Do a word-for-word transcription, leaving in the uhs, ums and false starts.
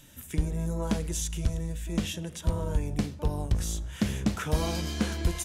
Feeling like a skinny fish in a tiny box. Caught